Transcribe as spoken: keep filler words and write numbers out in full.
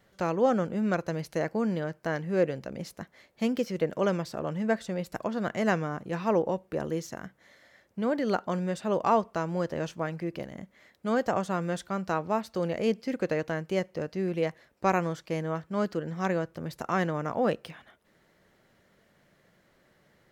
luonnon ymmärtämistä ja kunnioittaen hyödyntämistä, henkisyyden olemassaolon hyväksymistä osana elämää ja halu oppia lisää. Noidilla on myös halu auttaa muita, jos vain kykenee. Noita osaa myös kantaa vastuun ja ei tyrkytä jotain tiettyä tyyliä, parannuskeinoa, noituuden harjoittamista ainoana oikeana.